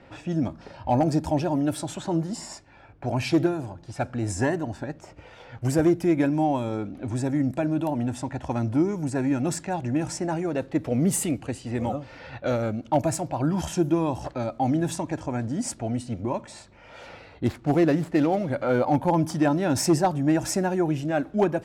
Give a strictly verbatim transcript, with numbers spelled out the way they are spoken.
film en langues étrangères en mille neuf cent soixante-dix pour un chef-d'œuvre qui s'appelait Z en fait. Vous avez été également, euh, vous avez eu une Palme d'Or en mille neuf cent quatre-vingt-deux, vous avez eu un Oscar du meilleur scénario adapté pour Missing précisément, voilà. euh, en passant par l'Ours d'Or euh, en mille neuf cent quatre-vingt-dix pour Music Box. Et je pourrais, la liste est longue, euh, encore un petit dernier, un César du meilleur scénario original ou adapté